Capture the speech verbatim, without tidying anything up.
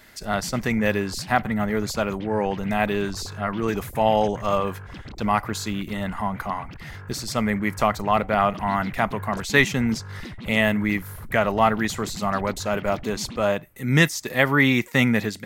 uh, something that is happening on the other side of the world, and that is uh, really the fall of democracy in Hong Kong. This is something we've talked a lot about on Capital Conversations, and we've got a lot of resources on our website about this. But amidst everything that has